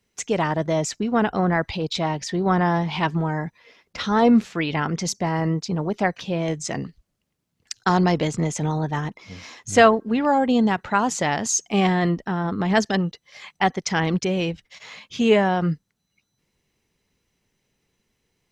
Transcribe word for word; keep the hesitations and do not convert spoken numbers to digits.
get out of this. We want to own our paychecks. We want to have more time freedom to spend, you know, with our kids and on my business and all of that. Mm-hmm. So we were already in that process. And um, my husband at the time, Dave, he, um,